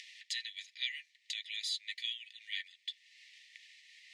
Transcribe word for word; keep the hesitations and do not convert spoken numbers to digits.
Dinner with Aaron, Douglas, Nicole and Raymond.